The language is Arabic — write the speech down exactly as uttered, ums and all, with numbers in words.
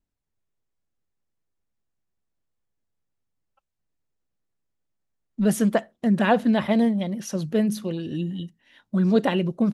بس انت انت عارف ان احيانا يعني السسبنس وال والمتعه اللي بيكون